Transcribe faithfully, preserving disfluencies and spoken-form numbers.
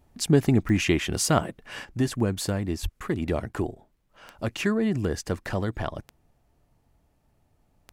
Smithing appreciation aside, this website is pretty darn cool. A curated list of color palettes